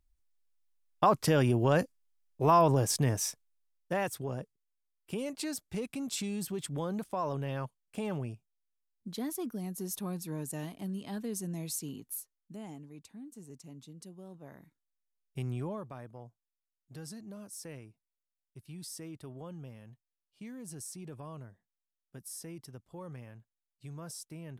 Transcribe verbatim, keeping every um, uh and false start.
I'll tell you what. Lawlessness. That's what. Can't just pick and choose which one to follow now, can we? Jesse glances towards Rosa and the others in their seats, then returns his attention to Wilbur. In your Bible, does it not say, if you say to one man, here is a seat of honor, but say to the poor man, you must stand